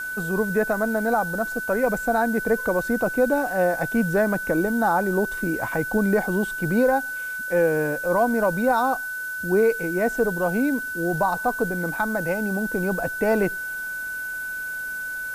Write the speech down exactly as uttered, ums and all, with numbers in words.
الظروف دي اتمنى نلعب بنفس الطريقه، بس انا عندي تركه بسيطه كده. اكيد زي ما اتكلمنا علي لطفي هيكون ليه حظوظ كبيره، رامي ربيعه وياسر ابراهيم، وبعتقد ان محمد هاني ممكن يبقى الثالث